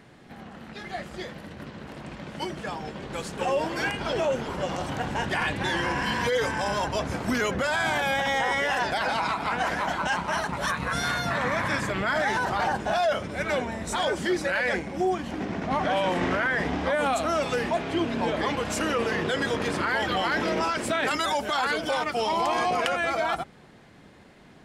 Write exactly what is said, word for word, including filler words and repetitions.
Get that shit. Move y'all the store. Oh, goddamn, yeah. We're back. What is the name? Oh, he's saying, who is you? Oh, man. I'm a cheerleader. What you do? I'm a cheerleader. Let me go get some. I ain't gonna lie to you. Let me go find some pop for him.